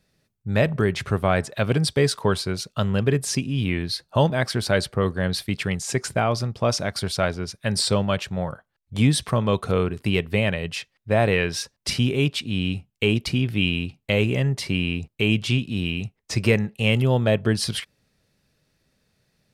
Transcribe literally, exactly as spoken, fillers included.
MedBridge provides evidence-based courses, unlimited C E Us, home exercise programs featuring six thousand plus exercises, and so much more. Use promo code THEADVANTAGE, that is T H E A T V A N T A G E, to get an annual MedBridge subscription.